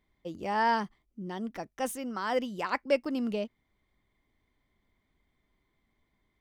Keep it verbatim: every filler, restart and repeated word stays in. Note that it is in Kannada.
ಅಯ್ಯಾ, ನನ್ ಕಕ್ಕಸ್ಸಿನ್ ಮಾದರಿ ಯಾಕ್ಬೇಕು ನಿಮ್ಗೆ?